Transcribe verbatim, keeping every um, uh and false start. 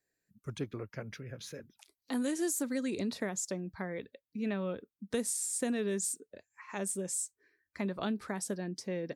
particular country have said. And this is the really interesting part. You know, this synod is has this kind of unprecedented